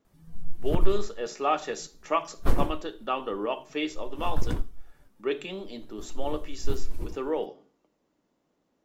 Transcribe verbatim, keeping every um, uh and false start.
Boulders as large as trucks plummeted down the rock face of the mountain, breaking into smaller pieces with a roar.